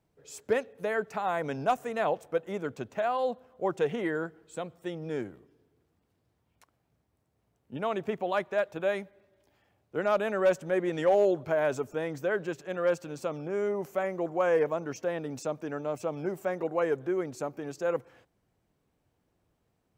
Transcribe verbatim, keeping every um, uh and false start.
spent their time in nothing else but either to tell or to hear something new. You know any people like that today? They're not interested maybe in the old paths of things. They're just interested in some newfangled way of understanding something or some newfangled way of doing something instead of